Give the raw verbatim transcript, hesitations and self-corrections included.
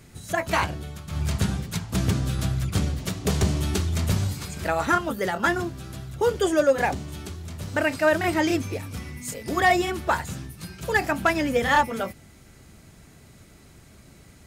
sacar. Si trabajamos de la mano, juntos lo logramos. Barranca Bermeja limpia, segura y en paz. Una campaña liderada por la